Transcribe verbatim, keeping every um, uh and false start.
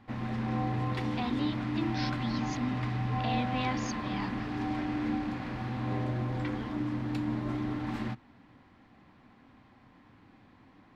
Er lebt in Spiesen, Elversberg.